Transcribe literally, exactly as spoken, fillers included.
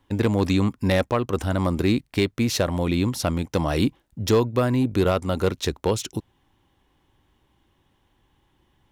നരേന്ദ്രമോദിയും നേപ്പാൾ പ്രധാനമന്ത്രി K P ശർമോലിയും സംയുക്തമായി ജോഗ്ബാനി ബിറാത്‌നഗർ ചെക്പോസ്റ്റ്